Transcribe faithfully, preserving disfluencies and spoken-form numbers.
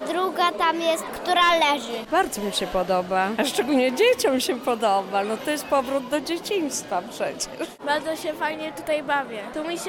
Druga tam jest, która leży. Bardzo mi się podoba, a szczególnie dzieciom się podoba. No to jest powrót do dzieciństwa przecież. Bardzo się fajnie tutaj bawię. Tu mi się